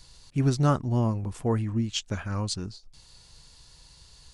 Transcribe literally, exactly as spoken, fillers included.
He was not long before he reached the houses.